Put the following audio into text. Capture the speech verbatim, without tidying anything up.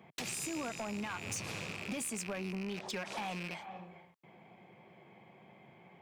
A sewer or not, this is where you meet your end.